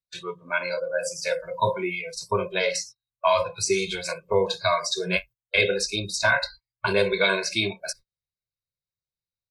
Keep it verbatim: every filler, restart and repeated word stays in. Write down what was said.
group and many other residents there for a couple of years to put in place all the procedures and protocols to enable a scheme to start. And then we got in a scheme, a